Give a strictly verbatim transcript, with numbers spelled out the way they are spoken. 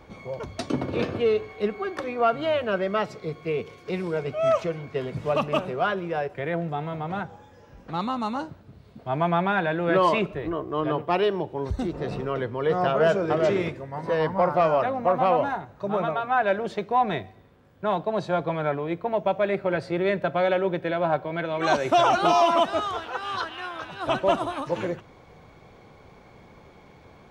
Este, el cuento iba bien, además este, era una descripción intelectualmente válida. ¿Querés un mamá, mamá? ¿Mamá, mamá? Mamá, mamá, la luz no, existe. No, no, no, paremos con los chistes si no les molesta. No, a ver, eso de a ver. Chico, mamá, sí, mamá. Por favor, por mamá, favor. Mamá, ¿Cómo mamá, no? mamá, la luz se come. No, ¿cómo se va a comer la luz? ¿Y cómo papá le dijo a la sirvienta, apaga la luz que te la vas a comer doblada? No, hija? no, no, no, no, no. ¿Vos querés?